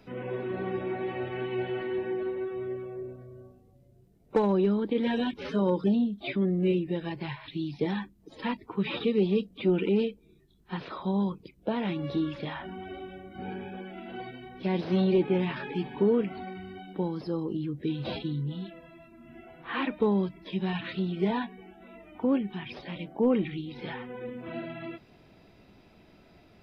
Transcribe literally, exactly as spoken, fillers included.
با یاد لبت ساقی چون می به قدح ریزد، صد کشته به یک جرعه از خاک برانگیزد. گر زیر درخت گل بازآیی و بنشینی، هر باد که برخیزد گل بر سر گل ریزد.